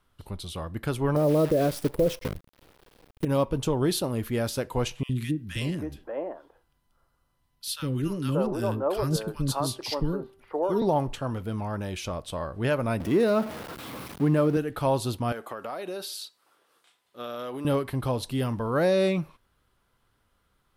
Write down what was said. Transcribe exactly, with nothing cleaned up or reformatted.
consequences are, because we're not allowed to ask the question. You know, up until recently, if you ask that question, you get banned. You get banned. So we don't know, so what, we the don't know consequences, what the consequences short, short or long-term of mRNA shots are. We have an idea. We know that it causes myocarditis. Uh, we know it can cause Guillain-Barré.